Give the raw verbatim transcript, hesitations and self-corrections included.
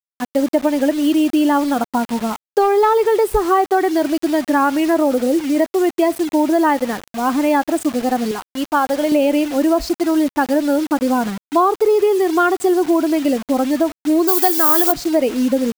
അറ്റകുറ്റപ്പണികളും ഈ രീതിയിലാവും നടപ്പാക്കുക. തൊഴിലാളികളുടെ സഹായത്തോടെ നിർമ്മിക്കുന്ന ഗ്രാമീണ റോഡുകളിൽ നിരപ്പ് വ്യത്യാസം കൂടുതലായതിനാൽ വാഹനയാത്ര സുഖകരമല്ല. ഈ പാതകളിലേറെയും ഒരു വർഷത്തിനുള്ളിൽ തകരുന്നതും പതിവാണ്. മാർക്ക് രീതിയിൽ നിർമ്മാണ ചെലവ് കൂടുമെങ്കിലും കുറഞ്ഞതും മൂന്ന് മുതൽ നാല് വർഷം വരെ ഈട് നിൽക്കും.